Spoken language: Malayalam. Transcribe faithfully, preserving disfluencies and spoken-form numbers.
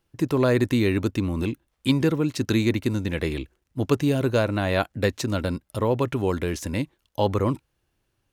ആയിരത്തി തൊള്ളായിരത്തി എഴുപത്തിമൂന്നിൽ ഇന്റർവെൽ ചിത്രീകരിക്കുന്നതിനിടയിൽ മുപ്പത്തിയാറുകാരനായ ഡച്ച് നടൻ റോബർട്ട് വോൾഡേഴ്സിനെ ഒബറോൺ